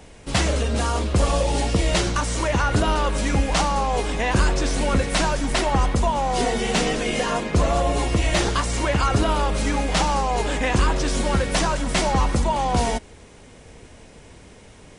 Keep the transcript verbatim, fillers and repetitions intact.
Feeling I'm broken, I swear I love you all, and I just wanna tell you before I fall. Can you hear me? I'm broken, I swear I love you all, and I just wanna tell you before I fall.